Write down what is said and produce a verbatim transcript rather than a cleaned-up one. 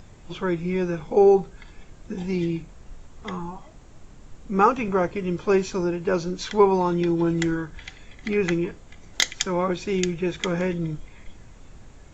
right here that hold the uh, mounting bracket in place so that it doesn't swivel on you when you're using it. So obviously you just go ahead and